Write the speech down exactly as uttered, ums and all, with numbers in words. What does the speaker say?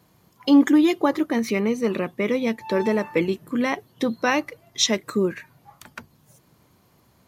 Incluye cuatro canciones del rapero y actor de la película Tupac Shakur.